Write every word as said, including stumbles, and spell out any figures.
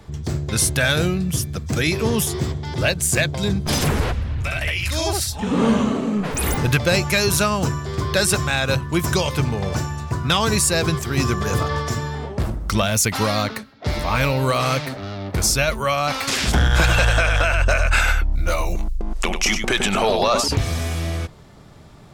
The Stones, the Beatles, Led Zeppelin, the Eagles? The debate goes on. Doesn't matter, we've got them all. ninety-seven point three The River. Classic rock, vinyl rock, cassette rock. No, don't you pigeonhole us.